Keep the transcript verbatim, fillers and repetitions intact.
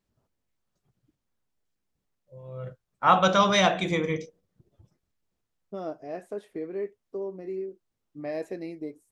और आप बताओ भाई आपकी फेवरेट। हाँ, एज सच फेवरेट तो मेरी, मैं ऐसे नहीं देख